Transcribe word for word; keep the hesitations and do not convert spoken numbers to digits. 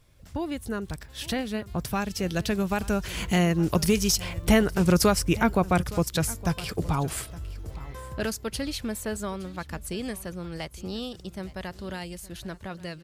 Powiedz nam tak szczerze, otwarcie, dlaczego warto e, odwiedzić ten wrocławski aquapark podczas takich upałów? Rozpoczęliśmy sezon wakacyjny, sezon letni i temperatura jest już naprawdę